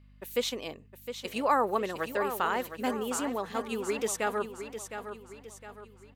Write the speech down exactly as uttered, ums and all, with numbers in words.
Proficient in. Proficient if you are a woman over thirty-five, magnesium will help you rediscover. rediscover, rediscover, rediscover